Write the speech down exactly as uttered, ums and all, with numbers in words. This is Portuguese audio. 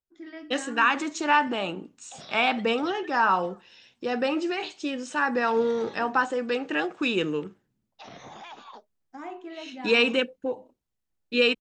Que legal. Minha cidade é Tiradentes. É bem legal. E é bem divertido, sabe? É um, é um passeio bem tranquilo. Ai, que E aí legal. depois. E aí